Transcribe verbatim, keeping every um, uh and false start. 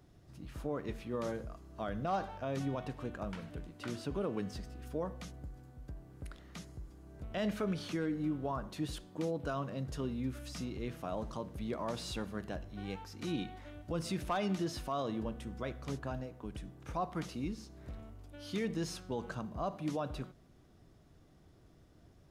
sixty-four. If you are, are not, uh, you want to click on Win thirty-two. So go to Win sixty-four. And from here, you want to scroll down until you see a file called V R server dot E X E. Once you find this file, you want to right click on it, go to Properties. Here, this will come up. You want to